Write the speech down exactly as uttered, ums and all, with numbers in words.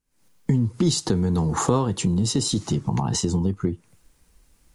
Une piste menant au fort est une nécessité pendant la saison des pluies.